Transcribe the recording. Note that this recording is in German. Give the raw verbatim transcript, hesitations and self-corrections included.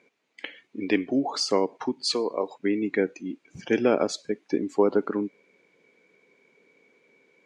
In dem Buch sah Puzo auch weniger die Thriller-Aspekte im Vordergrund.